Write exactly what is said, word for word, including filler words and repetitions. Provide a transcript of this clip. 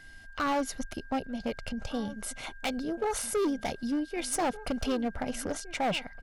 eyes with the ointment it contains, and you will see that you yourself contain a priceless treasure.